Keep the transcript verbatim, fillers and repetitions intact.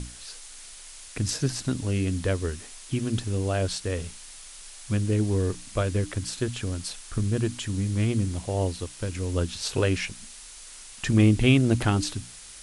consistently endeavored, even to the last day, when they were, by their constituents, permitted to remain in the halls of federal legislation, to maintain the Constitution